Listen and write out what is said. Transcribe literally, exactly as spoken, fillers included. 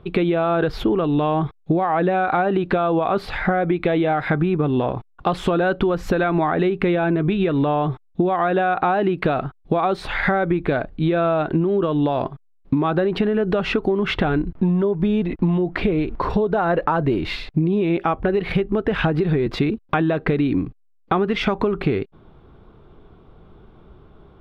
या रसूल अल्लाह व अला आलिका व अस्हाबिका या हबीब अल्लाह। अस्सलातु वस्सलामु अलैका या नबी अल्लाह व अला आलिका व अस्हाबिका या नूर अल्लाह। মাদানী চ্যানেলের দর্শক অনুষ্ঠান নবীর মুখে খোদার আদেশ নিয়ে আপনাদের খেদমতে হাজির হয়েছি। আল্লাহ করিম আমাদের সকলকে